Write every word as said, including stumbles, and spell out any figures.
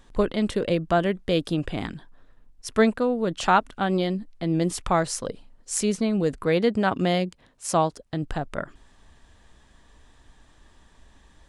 Put into a buttered baking pan. Sprinkle with chopped onion and minced parsley, seasoning with grated nutmeg, salt, and pepper.